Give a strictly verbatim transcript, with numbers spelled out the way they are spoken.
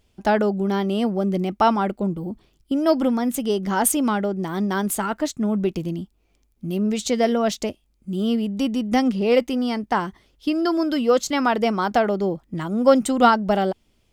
ಮಾತಾಡೋ ಗುಣನೇ ಒಂದ್ ನೆಪ ಮಾಡ್ಕೊಂಡು ಇನ್ನೊಬ್ರು ಮನ್ಸಿಗೆ ಘಾಸಿ ಮಾಡೋದ್ನ ನಾನ್ ಸಾಕಷ್ಟ್ ನೋಡ್ಬಿಟಿದೀನಿ. ನಿಮ್ ವಿಷ್ಯದಲ್ಲೂ ಅಷ್ಟೇ, ನೀವ್ ಇದ್ದಿದ್ದಿದ್ದಂಗ್ ಹೇಳ್ತೀನಿ ಅಂತ ಹಿಂದುಮುಂದು ಯೋಚ್ನೆ ಮಾಡ್ದೇ ಮಾತಾಡೋದು ನಂಗೊಂಚೂರೂ ಆಗ್ಬರಲ್ಲ.